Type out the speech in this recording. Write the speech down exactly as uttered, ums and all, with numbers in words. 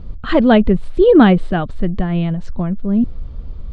"I'd like to see myself," said Diana scornfully.